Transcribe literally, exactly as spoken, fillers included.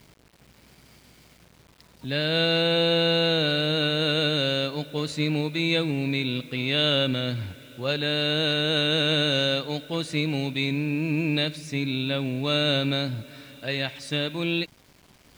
لا أقسم بيوم القيامة ولا أقسم بالنفس اللوامة أيحسب